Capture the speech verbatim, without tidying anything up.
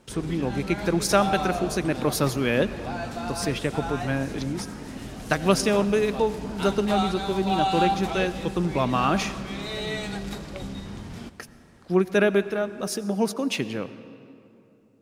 absurdní logiky, kterou sám Petr Fousek neprosazuje, to si ještě jako pojďme říct, tak vlastně on by jako za to měl být zodpovědný natolik, že to je potom blamáž, kvůli které by teda asi mohl skončit, že jo?